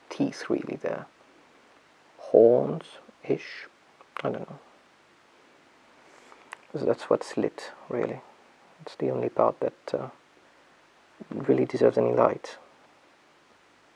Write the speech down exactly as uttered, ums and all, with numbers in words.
teeth really there. Horns-ish, I don't know. So that's what's slit, really. It's the only part that uh, really deserves any light.